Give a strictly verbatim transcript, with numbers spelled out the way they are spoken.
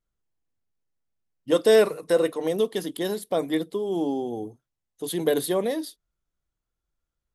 Yo te, te recomiendo que si quieres expandir tu, tus inversiones,